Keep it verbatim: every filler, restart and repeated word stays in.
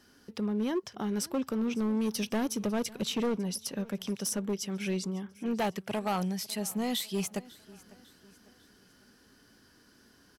Это момент, насколько нужно уметь ждать и давать очередность каким-то событиям в жизни. Да, ты права. У нас сейчас, знаешь, есть так...